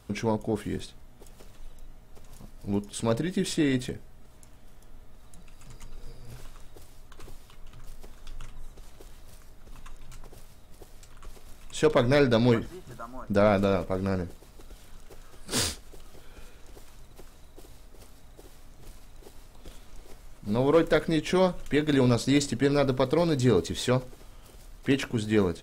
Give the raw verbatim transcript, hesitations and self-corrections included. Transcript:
У чуваков есть. Вот смотрите все эти. Все, погнали домой. домой. Да, да, погнали. Ну, вроде так ничего. Пегали у нас есть. Теперь надо патроны делать, и все. Печку сделать.